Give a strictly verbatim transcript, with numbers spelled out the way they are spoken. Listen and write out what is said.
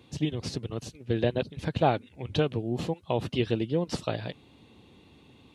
Linux zu benutzen, will Lennart ihn verklagen, unter Berufung auf die Religionsfreiheit.